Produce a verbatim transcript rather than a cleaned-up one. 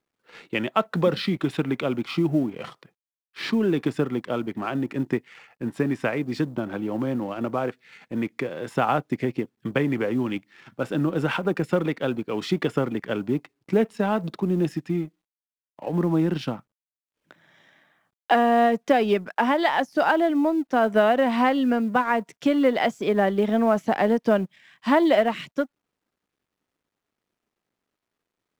يعني أكبر شيء كسر لك قلبك شو هو يا أختي؟ شو اللي كسر لك قلبك مع انك انت انسانه سعيده جدا هاليومين، وانا بعرف انك سعادتك هيك مبينه بعيونك، بس انه اذا حدا كسر لك قلبك او شيء كسر لك قلبك ثلاث ساعات بتكوني نسيتيه، عمره ما يرجع. آه طيب هلأ السؤال المنتظر، هل من بعد كل الأسئلة اللي غنوة سألتهم هل رح تط